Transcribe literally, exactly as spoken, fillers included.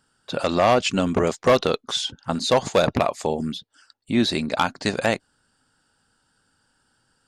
to a large number of products and software platforms using ActiveX.